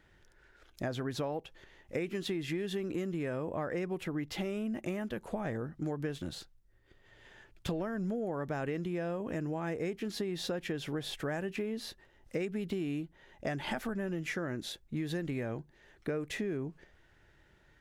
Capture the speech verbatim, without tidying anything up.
As a result, agencies using Indio are able to retain and acquire more business. To learn more about Indio and why agencies such as Risk Strategies, A B D, and Heffernan Insurance use Indio, go to